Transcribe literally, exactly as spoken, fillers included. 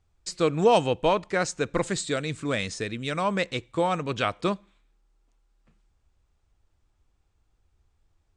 Questo nuovo podcast Professione Influencer. Il mio nome è Coan Boggiatto.